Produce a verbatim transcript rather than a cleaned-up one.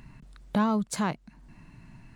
道菜